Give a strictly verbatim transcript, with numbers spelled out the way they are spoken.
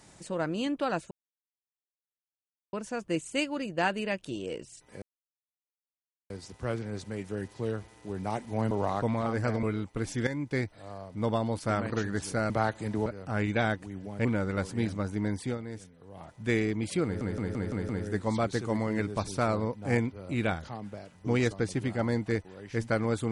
asesoramiento a las fuerzas de seguridad iraquíes. Como ha dejado el presidente, no vamos a regresar a Irak en una de las mismas dimensiones de misiones de combate como en el pasado en Irak. Muy específicamente, esta no es una